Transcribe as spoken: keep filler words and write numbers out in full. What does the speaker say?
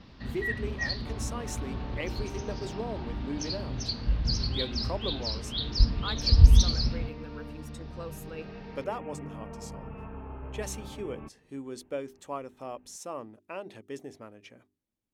vividly and concisely everything that was wrong with moving out. The only problem was, I couldn't stomach reading the reviews too closely. But that wasn't hard to solve. Jesse Hewitt, who was both Twyla Tharp's son and her business manager,